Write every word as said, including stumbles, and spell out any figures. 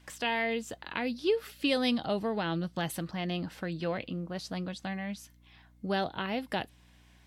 Stars, are you feeling overwhelmed with lesson planning for your English language learners? Well, I've got